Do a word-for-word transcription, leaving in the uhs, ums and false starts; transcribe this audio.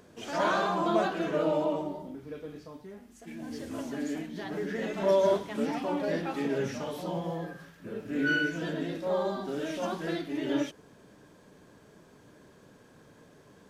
On veut la connaître entière? Une chanson, le plus je défends de chanter une chanson.